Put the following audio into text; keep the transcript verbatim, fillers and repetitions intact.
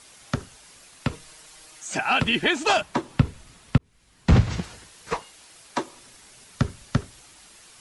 さあディフェンスだ。